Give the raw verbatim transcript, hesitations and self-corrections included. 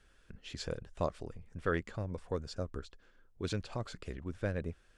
she said thoughtfully, and very calm before this outburst, was intoxicated with vanity.